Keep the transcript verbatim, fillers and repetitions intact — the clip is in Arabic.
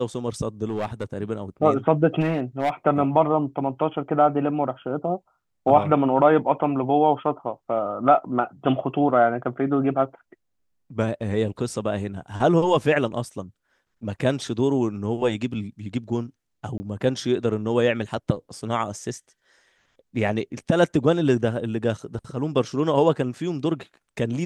وسومر صد له واحده تقريبا او اتنين. صد اتنين، واحدة اه. من بره من تمنتاشر كده قعد يلم وراح شايطها، وواحدة اه من قريب قطم لجوه وشاطها، فلا ما كان خطورة يعني، كان في ايده يجيب هاتريك. بقى هي القصه بقى هنا، هل هو فعلا اصلا ما كانش دوره ان هو يجيب ال- يجيب جون، او ما كانش يقدر ان هو يعمل حتى صناعه اسيست؟ يعني الثلاث اجوان اللي ده اللي جا- دخلوهم برشلونه هو كان فيهم دور، كان ليه